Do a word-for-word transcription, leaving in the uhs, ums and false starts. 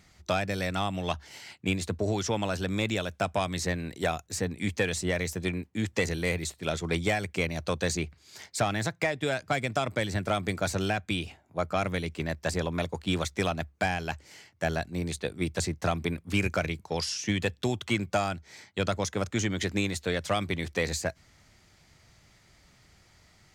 mutta edelleen aamulla Niinistö puhui suomalaiselle medialle tapaamisen ja sen yhteydessä järjestetyn yhteisen lehdistötilaisuuden jälkeen ja totesi saaneensa käytyä kaiken tarpeellisen Trumpin kanssa läpi, vaikka arvelikin, että siellä on melko kiivas tilanne päällä. Tällä Niinistö viittasi Trumpin virkarikossyytetutkintaan, jota koskevat kysymykset Niinistön ja Trumpin yhteisessä